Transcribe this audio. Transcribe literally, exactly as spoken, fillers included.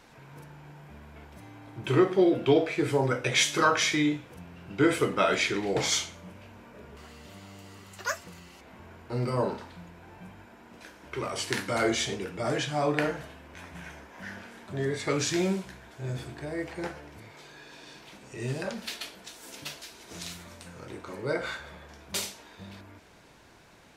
Druppeldopje van de extractie bufferbuisje los. En dan plaats de buis in de buishouder. Kun je het zo zien? Even kijken. Ja. Nou, die kan weg.